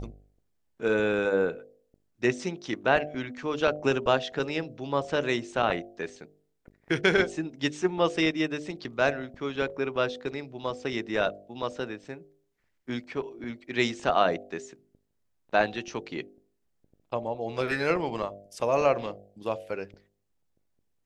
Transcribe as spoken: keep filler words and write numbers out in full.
Ee, desin ki ben Ülke Ocakları Başkanıyım, bu masa reise ait desin. Gitsin, gitsin masa yediye desin ki ben Ülke Ocakları Başkanıyım, bu masa yediye, bu masa desin ülke, ülke reise ait desin. Bence çok iyi. Tamam, onlar inanır mı buna? Salarlar mı Muzaffer'e?